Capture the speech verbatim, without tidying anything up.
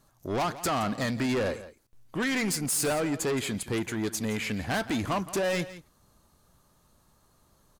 Locked On N B A. Greetings and salutations, Patriots Nation. Happy Hump Day.